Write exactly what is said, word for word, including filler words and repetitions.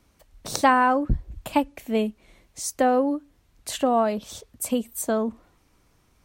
llaw, cegddu, stow, troell, teitl.